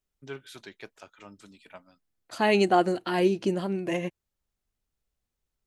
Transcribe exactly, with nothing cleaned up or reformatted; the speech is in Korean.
힘들 수도 있겠다. 그런 분위기라면. 다행히 나는 아이긴 한데.